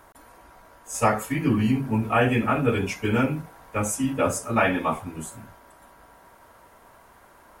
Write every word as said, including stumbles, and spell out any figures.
Sag Fridolin und all den anderen Spinnern, dass sie das alleine machen müssen.